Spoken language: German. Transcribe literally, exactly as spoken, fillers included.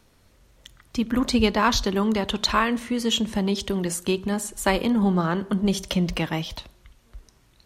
Die blutige Darstellung der totalen physischen Vernichtung des Gegners sei inhuman und nicht kindgerecht.